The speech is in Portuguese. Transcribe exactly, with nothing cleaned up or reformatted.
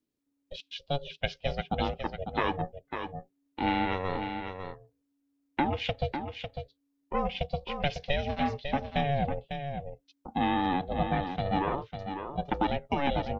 Instituto de Pesquisa Econômica. O Instituto de Pesquisa, pesquisa, é, é, do Governo Federal. Eu trabalhei com eles,